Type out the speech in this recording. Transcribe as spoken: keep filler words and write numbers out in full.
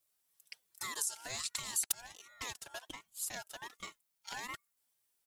There is a large gas station in North America, South America, Europe,